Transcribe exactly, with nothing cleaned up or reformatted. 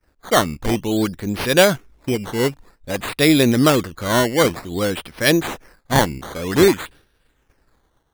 Some people would consider, he observed, that stealing the motor car was the worst offence, and so it is.